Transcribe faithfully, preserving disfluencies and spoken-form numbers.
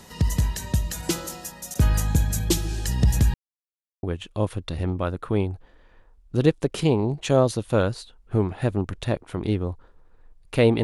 which offered to him by the Queen, that if the King, Charles the First, whom heaven protect from evil, came in